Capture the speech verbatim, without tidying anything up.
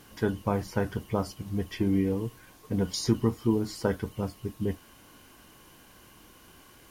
Dead by cytoplasmic material and of superfluous cytoplasmic material.